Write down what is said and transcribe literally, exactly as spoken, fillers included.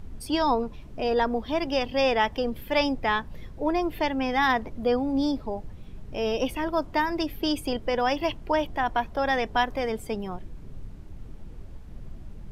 Eh, la mujer guerrera que enfrenta una enfermedad de un hijo. Eh, es algo tan difícil, pero hay respuesta, pastora, de parte del Señor.